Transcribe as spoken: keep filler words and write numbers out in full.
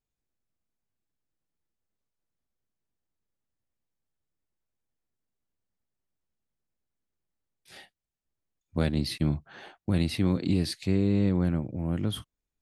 Buenísimo, buenísimo. Y es que, bueno, uno de los